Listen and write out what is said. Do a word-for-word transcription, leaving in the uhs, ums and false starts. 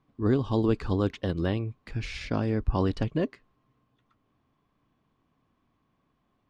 Royal Holloway College and Lancashire Polytechnic.